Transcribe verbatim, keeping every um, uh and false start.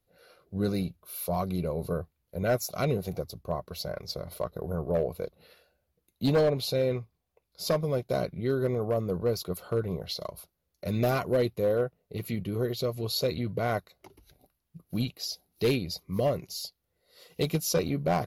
really foggied over. And that's, I don't even think that's a proper sentence. Uh, fuck it, we're going to roll with it. You know what I'm saying? Something like that, you're going to run the risk of hurting yourself. And that right there, if you do hurt yourself, will set you back weeks, days, months. It could set you back